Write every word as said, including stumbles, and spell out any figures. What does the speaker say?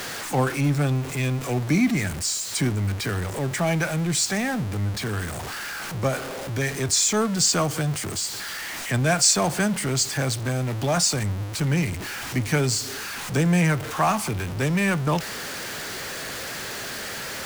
or even in obedience to the material, or trying to understand the material. But they, it served a self-interest. And that self-interest has been a blessing to me, because they may have profited, they may have built